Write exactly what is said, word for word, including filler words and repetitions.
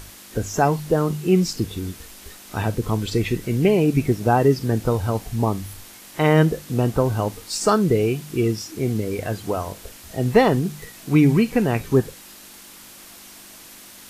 the Southdown Institute. I had the conversation in May because that is Mental Health Month, and Mental Health Sunday is in May as well. And then we reconnect with